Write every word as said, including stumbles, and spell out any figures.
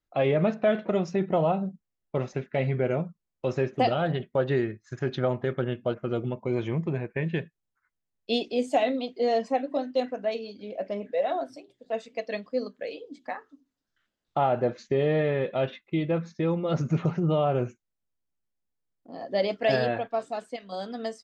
Aí é mais perto para você ir para lá, né? Para você ficar em Ribeirão, pra você estudar, a gente pode, se você tiver um tempo, a gente pode fazer alguma coisa junto, de repente. E, e sabe, sabe quanto tempo é daí de- até Ribeirão, assim? Tipo, você acha que é tranquilo pra ir de carro? Ah, deve ser, acho que deve ser umas duas horas. Ah, daria pra ir pra É, passar a semana, mas